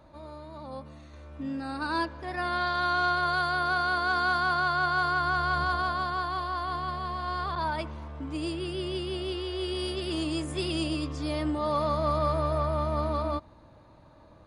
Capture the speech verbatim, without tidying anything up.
Nakrai di zigemo